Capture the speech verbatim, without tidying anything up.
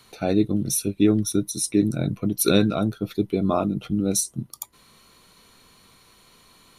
Verteidigung des Regierungssitzes gegen einen potenziellen Angriff der Birmanen von Westen.